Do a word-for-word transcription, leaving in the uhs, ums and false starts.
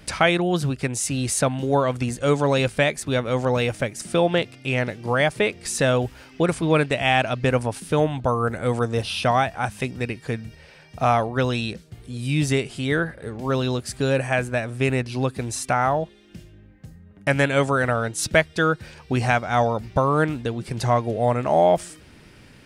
titles, we can see some more of these overlay effects. We have overlay effects filmic and graphic. So what if we wanted to add a bit of a film burn over this shot? I think that it could uh, really use it here. It really looks good, has that vintage looking style. And then over in our inspector, we have our burn that we can toggle on and off.